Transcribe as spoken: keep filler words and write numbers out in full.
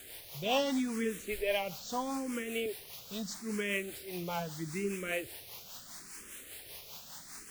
then you will see there are so many instruments in my within my